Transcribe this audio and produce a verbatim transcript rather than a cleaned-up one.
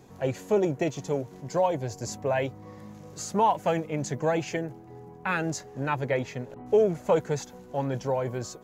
a fully digital driver's display, smartphone integration and navigation, all focused on the driver's